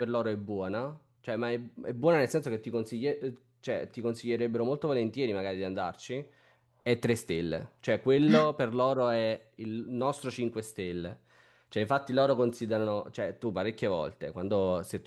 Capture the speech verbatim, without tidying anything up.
per loro è buona, cioè, ma è, è buona nel senso che ti consigli- cioè, ti consiglierebbero molto volentieri magari di andarci, è tre stelle, cioè quello per loro è il nostro cinque stelle. Cioè, infatti loro considerano, cioè tu parecchie volte, quando se